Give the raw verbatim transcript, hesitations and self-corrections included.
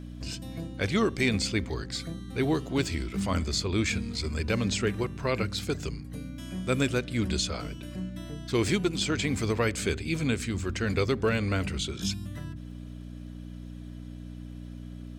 At European Sleepworks, they work with you to find the solutions and they demonstrate what products fit them. Then they let you decide. So if you've been searching for the right fit, even if you've returned other brand mattresses,